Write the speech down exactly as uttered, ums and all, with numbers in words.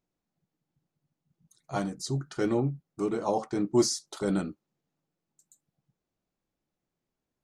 Eine Zugtrennung würde auch den Bus trennen.